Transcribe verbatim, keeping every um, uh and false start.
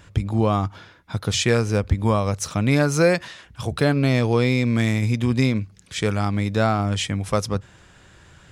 הפיגוע הקשה הזה, הפיגוע הרצחני הזה. אנחנו כן רואים הידודים של המידע שמופץ בת...